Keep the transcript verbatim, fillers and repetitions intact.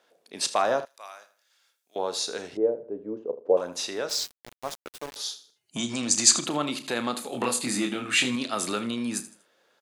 inspired by was uh, here the use of volunteers in hospitals. Jedním z diskutovaných témat v oblasti zjednodušení a zlevnění